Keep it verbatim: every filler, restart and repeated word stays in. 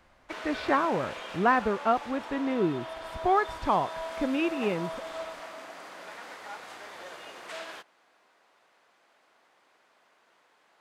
Take the shower, lather up with the news, sports talk, comedians,